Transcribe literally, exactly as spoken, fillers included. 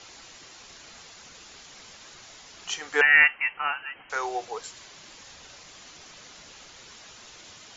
Чемпионат области.